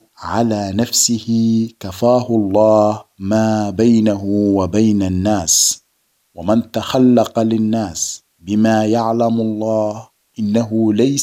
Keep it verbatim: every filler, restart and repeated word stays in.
على نفسه كفاه الله ما بينه وبين الناس، ومن تخلق للناس بما يعلم الله إنه ليس